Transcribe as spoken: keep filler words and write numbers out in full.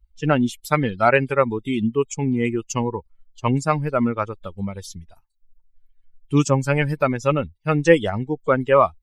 지난 이십삼일 나렌드라 모디 인도 총리의 요청으로 정상회담을 가졌다고 말했습니다. 두 정상의 회담에서는 현재 양국 관계와